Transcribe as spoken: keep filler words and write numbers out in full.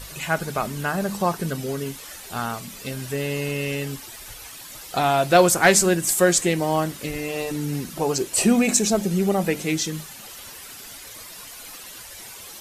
It happened about nine o'clock in the morning, um, and then uh, that was Isolated's first game on in, what was it, two weeks or something. He went on vacation.